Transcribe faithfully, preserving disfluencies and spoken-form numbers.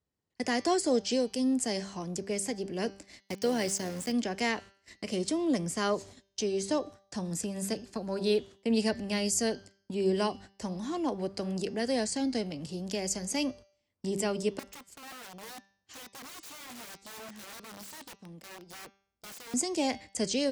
大多數主要經濟行業嘅失業率都係上升咗㗎。其中零售、住宿同膳食服務業，以及藝術、娛樂同康樂活動業咧都有相對明顯嘅上升。而就業不足方面咧，係主要係見喺運輸業同教育業，上升嘅就主要